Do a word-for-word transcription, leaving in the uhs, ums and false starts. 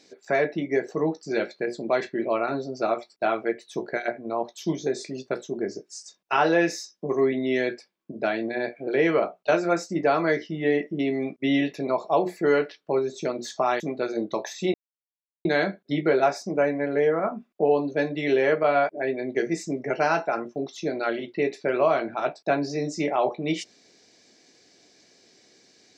fertige Fruchtsäfte, zum Beispiel Orangensaft, da wird Zucker noch zusätzlich dazugesetzt. Alles ruiniert deine Leber. Das, was die Dame hier im Bild noch aufführt, Position zwei, das sind Toxine. Die belasten deine Leber, und wenn die Leber einen gewissen Grad an Funktionalität verloren hat, dann sind sie auch nicht